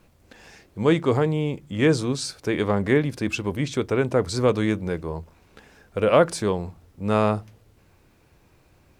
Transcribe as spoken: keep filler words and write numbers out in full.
Moi kochani, Jezus w tej Ewangelii, w tej przypowieści o talentach wzywa do jednego. Reakcją na